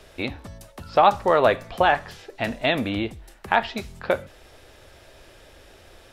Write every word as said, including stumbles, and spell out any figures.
Software like Plex and Emby actually could